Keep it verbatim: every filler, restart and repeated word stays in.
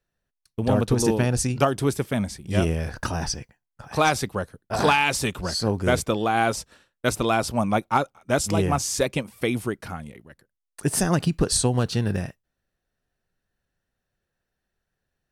The one Dark with Twisted the little, Fantasy. Dark Twisted Fantasy. Yep. Yeah, classic. classic. Classic record. Classic uh, record. So good. That's the last. That's the last one. Like I. That's like yeah. my second favorite Kanye record. It sounds like he put so much into that.